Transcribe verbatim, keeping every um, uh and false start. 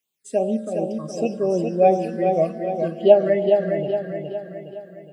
Servi par le train Sudbury Wide River de Pierre Ray Terminal.